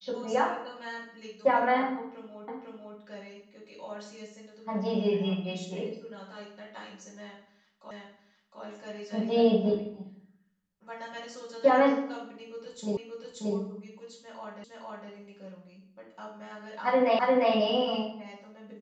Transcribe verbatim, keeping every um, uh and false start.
तो शुक्रिया। उसमें तो मैं लिख क्या दूंगी वो मैं? आपको प्रमोट प्रमोट करे, क्योंकि और सीएसए ने तो हाँ, जी बिल्कुल जी मेरा जी जी कुछ भी जी नहीं सुना था इतना टाइम से। मैं कॉल करे जा रही जी करे जी जा रही, जी। वरना मैंने सोचा था क्या कि मैं? कंपनी को तो जी को तो जी। छोड़ दूंगी, कुछ मैं ऑर्डर मैं ऑर्डर ही नहीं करूंगी, बट अब मैं अगर अरे नहीं, अरे नहीं नहीं। है तो मैं